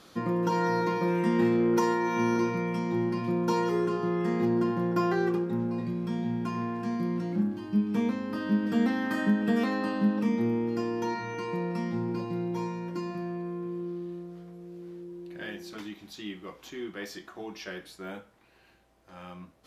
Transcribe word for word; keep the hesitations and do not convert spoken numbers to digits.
So as you can see, you've got two basic chord shapes there. Um,